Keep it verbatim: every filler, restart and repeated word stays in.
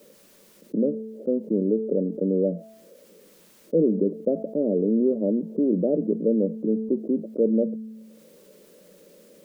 Mest sannsynlig frem til noe. Oljeekspert Erling Johan Solberg ved Norsk institutt for mest